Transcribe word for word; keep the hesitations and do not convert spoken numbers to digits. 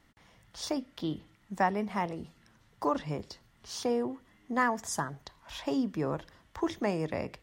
Lleici, Felinheli, Gwrhyd, Lliw, Nawdd Sant, Rheibiwr, Pwllmeurig,